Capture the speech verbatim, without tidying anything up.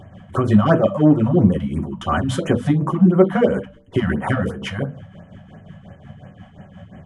because in either olden or medieval times such a thing couldn't have occurred here in Herefordshire.